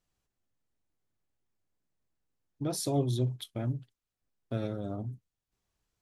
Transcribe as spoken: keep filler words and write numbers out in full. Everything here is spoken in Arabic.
بس اه بالظبط فاهم. آه